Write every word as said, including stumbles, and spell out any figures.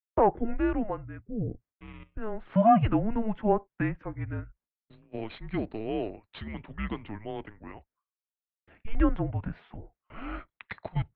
다 공대로만 내고 그냥 수학이 너무너무 좋았대 자기는. 와 신기하다. 지금은 독일 간 지 얼마나 된 거야? 이 년 정도 됐어. 그